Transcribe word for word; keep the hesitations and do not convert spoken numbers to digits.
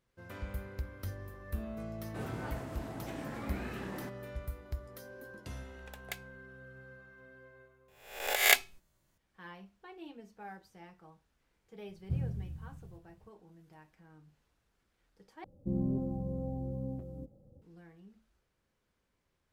Hi, my name is Barb Sackle. Today's video is made possible by Quilt Woman dot com. The title: Learning